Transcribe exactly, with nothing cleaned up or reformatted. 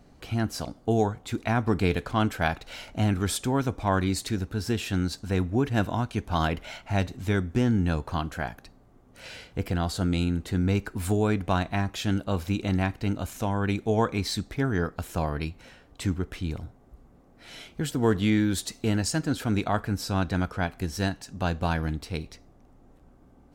cancel or to abrogate a contract and restore the parties to the positions they would have occupied had there been no contract. It can also mean to make void by action of the enacting authority or a superior authority, to repeal. Here's the word used in a sentence from the Arkansas Democrat Gazette by Byron Tate.